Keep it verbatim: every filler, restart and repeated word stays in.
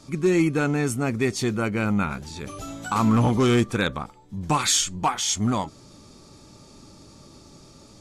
gde i da ne zna gde će da ga nađe. A mnogo joj treba, baš, baš mnogo.